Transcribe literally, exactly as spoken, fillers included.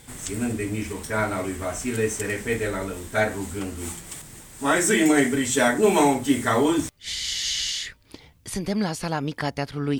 ținând de mijloc de Ana lui Vasile, se repede la lăutar rugându-i: mai zi, măi, Brișeag, nu mă închic, auzi? Șșș! Suntem la sala mică a Teatrului